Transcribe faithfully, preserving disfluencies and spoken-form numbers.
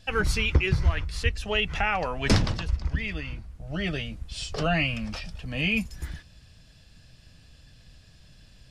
Driver's seat is like six-way power, which is just really, really strange to me.